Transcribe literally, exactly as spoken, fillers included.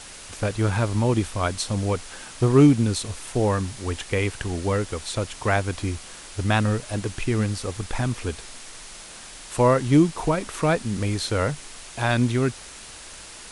that you have modified somewhat the rudeness of form which gave to a work of such gravity the manner and appearance of a pamphlet. For you quite frightened me, sir, and your